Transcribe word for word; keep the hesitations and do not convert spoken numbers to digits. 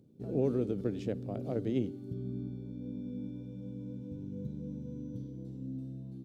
Order of the British Empire, O B E.